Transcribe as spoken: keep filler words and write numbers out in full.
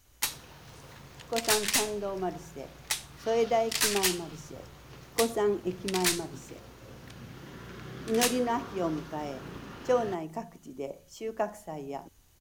彦山参道マルシェ、添田駅前マルシェ、彦山駅前マルシェ。祈りの秋を迎え、町内各地で収穫祭や